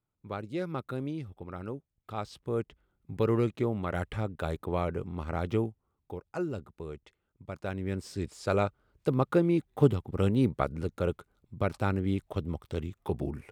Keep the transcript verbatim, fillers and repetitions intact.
واریاہ مقٲمی حکمرانو، خاص پٲٹھۍ بروڈا کٮ۪و مراٹھا گائیکواڑ مہاراجاو، کوٚر الگ پٲٹھۍ برطانویَن سۭتۍ صلح تہٕ مقٲمی خۄد حکمرٲنی بدلہٕ کٔرٕکھ برطانوی خۄد مۄختاری قبوٗل۔